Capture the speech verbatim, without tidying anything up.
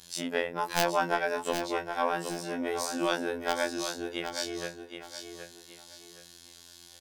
西北，那台湾大概在中间，台湾是每十万人大概是十点七人。